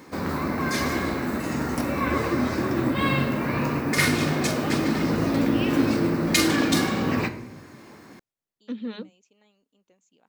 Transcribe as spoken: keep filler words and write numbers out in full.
y Ujú. medicina in- intensiva.